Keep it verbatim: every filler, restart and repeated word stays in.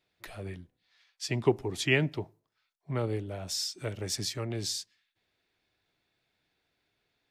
del cinco por ciento, una de las eh, recesiones